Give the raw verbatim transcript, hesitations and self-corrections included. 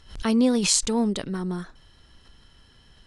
I nearly stormed at Mama.